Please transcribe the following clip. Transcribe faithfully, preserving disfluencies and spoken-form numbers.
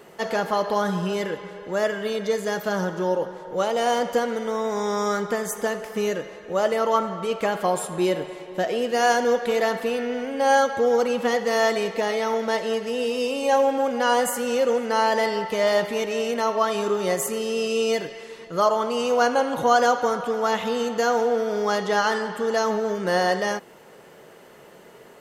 فطهر والرجز فاهجر ولا تمنن تستكثر ولربك فاصبر فإذا نقر في الناقور فذلك يومئذ يوم عسير على الكافرين غير يسير ذرني ومن خلقت وحيدا وجعلت له مالا